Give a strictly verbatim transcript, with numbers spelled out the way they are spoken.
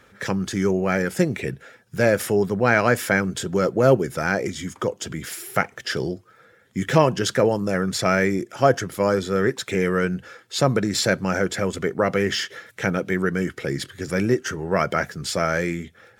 come to your way of thinking. Therefore, the way I found to work well with that is you've got to be factual. You can't just go on there and say, hi TripAdvisor, it's Kieran. Somebody said my hotel's a bit rubbish. Can that be removed, please? Because they literally will write back and say,